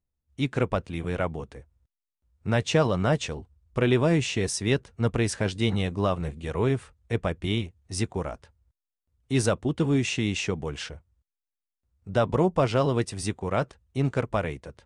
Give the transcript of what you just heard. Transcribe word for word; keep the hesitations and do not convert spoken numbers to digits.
и кропотливой работы. Начало начал, проливающее свет на происхождение главных героев эпопеи Зиккурат. И запутывающее еще больше. Добро пожаловать в Зиккурат Инкорпорейтед.